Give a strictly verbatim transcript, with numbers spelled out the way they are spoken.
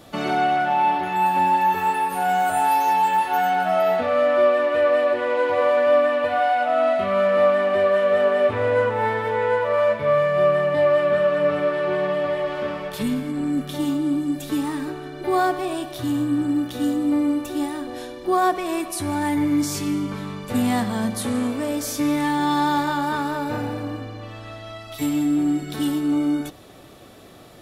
专心听主的声，轻轻。